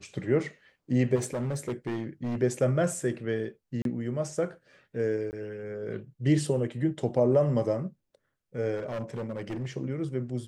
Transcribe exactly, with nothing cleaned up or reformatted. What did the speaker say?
oluşturuyor. İyi beslenmezsek ve iyi beslenmezsek ve iyi uyumazsak e, bir sonraki gün toparlanmadan e, antrenmana girmiş oluyoruz ve bu